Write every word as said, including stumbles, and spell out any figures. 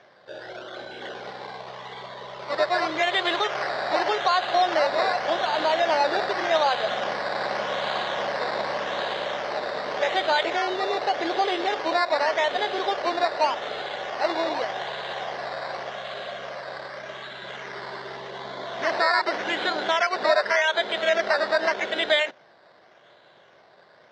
Engine के बिल्कुल बिल्कुल पास खोल देंगे, खुद अंदाजा लगा दो कितनी आवाज है। जैसे गाड़ी का इंजन इसका बिल्कुल इंजन खुला पड़ा है, कहते ना बिल्कुल खुल रखा, अब वही है। ये सारा डिस्क्रिप्शन सारा कुछ हो रखा है यहाँ पे, कितने में पैसा चल रहा, कितनी बैंड